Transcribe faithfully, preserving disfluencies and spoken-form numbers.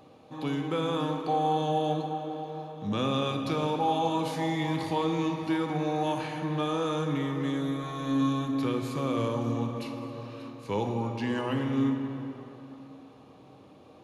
طباقا ما ترى في خلق الرحمن من تفاوت فارجع